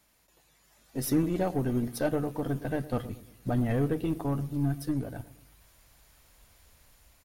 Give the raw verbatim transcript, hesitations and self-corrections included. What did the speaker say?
Ezin dira gure biltzar orokorretara etorri, baina eurekin koordinatzen gara.